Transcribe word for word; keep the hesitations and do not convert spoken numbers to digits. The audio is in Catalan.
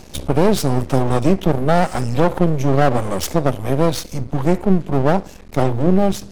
Després, el teuladí tornà al lloc on jugaven les caderneres i pogué comprovar que algunes